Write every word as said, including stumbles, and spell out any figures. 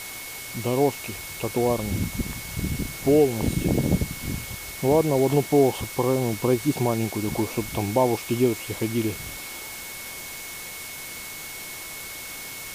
дорожки тротуарные полностью. Ладно, в одну полосу пройтись маленькую такую, чтобы там бабушки, дедушки ходили.